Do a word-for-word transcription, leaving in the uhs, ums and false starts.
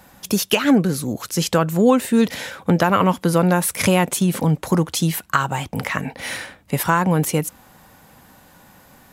richtig gern besucht, sich dort wohlfühlt und dann auch noch besonders kreativ und produktiv arbeiten kann. Wir fragen uns jetzt,